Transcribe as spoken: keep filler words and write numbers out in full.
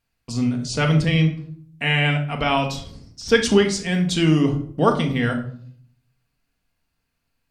twenty seventeen, and about six weeks into working here,